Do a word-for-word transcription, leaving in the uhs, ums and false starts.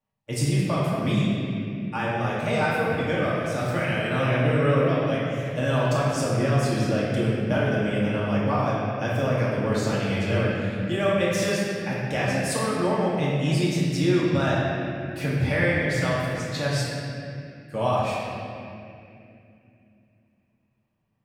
It's a huge bump for me. I'm like, "Hey, I feel pretty good about myself right now," you know, like, I'm doing really well, like and then I'll talk to somebody else who's, like, doing better than me, and then I'm like, "Wow, I I feel like I'm the worst signing agent ever." You know, it's just I guess it's sort of normal and easy to do, but comparing yourself is just gosh.